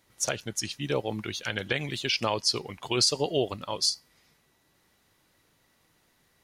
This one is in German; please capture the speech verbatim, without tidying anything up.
zeichnet sich wiederum durch eine längliche Schnauze und größere Ohren aus.